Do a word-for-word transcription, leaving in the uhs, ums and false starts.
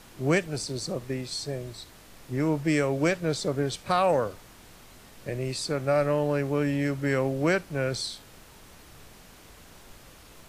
witnesses of these things. You will be a witness of his power. And he said, not only will you be a witness